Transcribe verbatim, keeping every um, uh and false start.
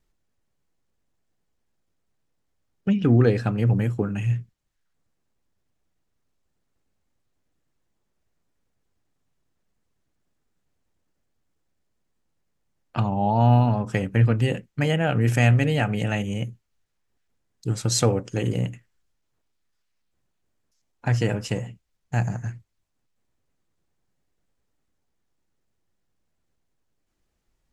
ไม่รู้เลยคำนี้ผมไม่คุ้นนะฮะอ๋อโอเคเป็นคนที่ไม่ได้แบบมีแฟนไม่ได้อยากมีอะไรอย่างงี้อยู่โสดๆอะไรอย่างงี้โอเคโอเคอ่าอ่าอ่า